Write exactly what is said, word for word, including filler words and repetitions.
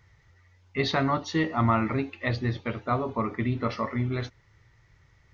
Esa noche Amalric es despertado por gritos horribles.